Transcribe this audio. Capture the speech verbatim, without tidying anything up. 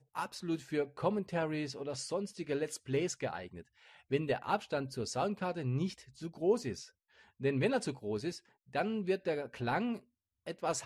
absolut für Commentaries oder sonstige Let's Plays geeignet, wenn der Abstand zur Soundkarte nicht zu groß ist. Denn wenn er zu groß ist, dann wird der Klang etwas